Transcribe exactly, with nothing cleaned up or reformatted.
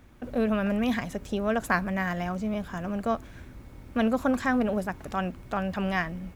เออทำไมมันไม่หายสักทีว่ารักษามานานแล้วใช่ไหมคะแล้วมันก็มันก็ค่อนข้างเป็นอุปสรรคตอนตอนทำงาน